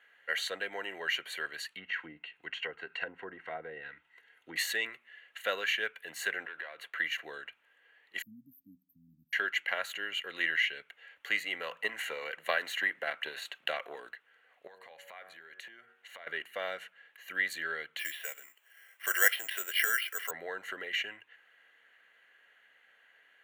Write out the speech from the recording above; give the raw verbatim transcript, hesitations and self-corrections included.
Our Sunday morning worship service each week, which starts at ten forty-five a.m., we sing, fellowship, and sit under God's preached word. If you need to speak to church pastors or leadership, please email info at vine street baptist dot org or call five oh two, five eight five, three oh two seven. For directions to the church or for more information,